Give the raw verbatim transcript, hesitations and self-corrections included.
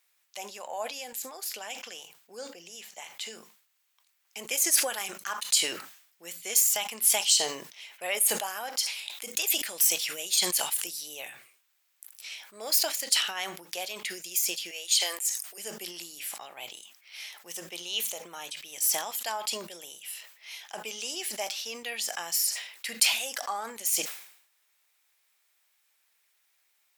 then your audience most likely will believe that too. And this is what I'm up to with this second section, where it's about the difficult situations of the year. Most of the time we get into these situations with a belief already, with a belief that might be a self-doubting belief, a belief that hinders us to take on the situation.